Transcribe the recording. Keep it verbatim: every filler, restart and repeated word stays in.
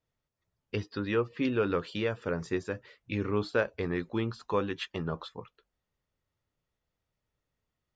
Estudió filología francesa y rusa en el Queen's College en Oxford.